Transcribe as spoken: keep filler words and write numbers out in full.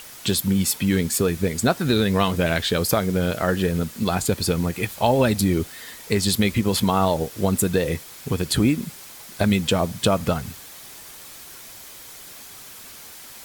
just me spewing silly things. Not that there's anything wrong with that, actually. I was talking to R J in the last episode. I'm like, if all I do is just make people smile once a day with a tweet, I mean, job job done.